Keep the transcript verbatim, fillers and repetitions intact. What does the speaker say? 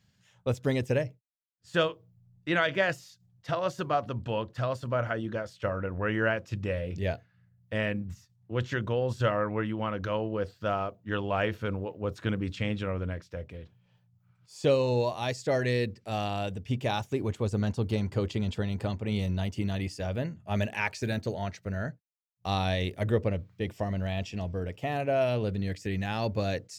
let's bring it today. So, you know, I guess tell us about the book. Tell us about how you got started, where you're at today. Yeah. And what your goals are, where you want to go with uh, your life and what, what's going to be changing over the next decade. So I started uh, the Peak Athlete, which was a mental game coaching and training company in nineteen ninety-seven. I'm an accidental entrepreneur. I, I grew up on a big farm and ranch in Alberta, Canada. I live in New York City now, but